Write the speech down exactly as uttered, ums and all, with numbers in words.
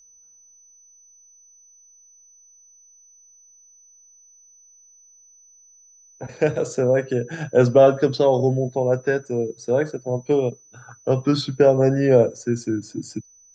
C'est vrai qu'elle se balade comme ça en remontant la tête. euh, C'est vrai que ça fait un peu, un peu Superman. Ouais. C'est, c'est, c'est, c'est